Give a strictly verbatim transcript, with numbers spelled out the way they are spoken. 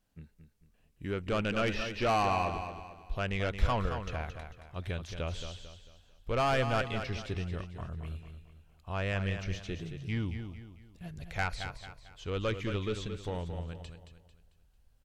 You have done a nice job planning a counterattack against us, but I am not interested in your army. I am interested in you and the castle, so I'd like you to listen for a moment.